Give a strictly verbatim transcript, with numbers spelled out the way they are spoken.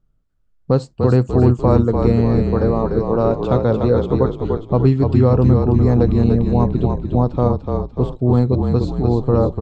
बस थोड़े फूल फाल लग गए हैं, थोड़े वहाँ पे थोड़ा अच्छा कर दिया उसको, बट अभी भी दीवारों में गोलियां लगी हैं। वहाँ पे जो कुआं था, उस कुएं को बस वो थोड़ा